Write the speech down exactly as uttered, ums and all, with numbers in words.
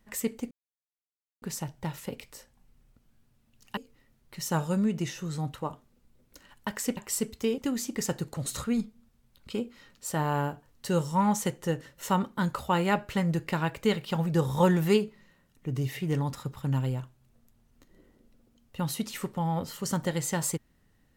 accepter que ça t'affecte, que ça remue des choses en toi. Accepter aussi que ça te construit, okay? Ça te rend cette femme incroyable, pleine de caractère et qui a envie de relever le défi de l'entrepreneuriat. Puis ensuite, il faut, faut s'intéresser à ses